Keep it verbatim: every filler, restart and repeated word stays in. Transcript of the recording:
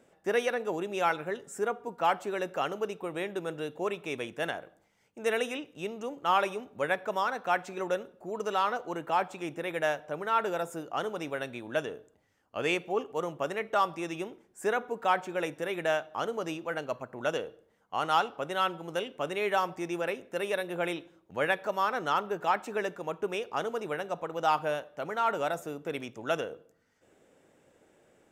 திரையரங்க உரிமையாளர்கள் சிறப்பு காட்சிகளுக்கு அனுமதிக்க வேண்டும் என்று கோரிக்கை வைத்தனர். இந்த நிலையில் இன்றும் நாளையும் வழக்கமான காட்சிகளுடன் கூடுதலான ஒரு காட்சியை திரையிட தமிழ்நாடு அரசு அனுமதி வழங்கியுள்ளது. அதேபோல் வரும் பதினெட்டாம் தேதியும் சிறப்பு காட்சிகளை திரையிட அனுமதி வழங்கப்பட்டுள்ளது. ஆனால் பதினான்கு முதல் பதினேழாம் தேதி வரை திரையரங்குகளில் வழக்கமான நான்கு காட்சிகளுக்கு மட்டுமே அனுமதி வழங்கப்படுவதாக தமிழ்நாடு அரசு தெரிவித்துள்ளது.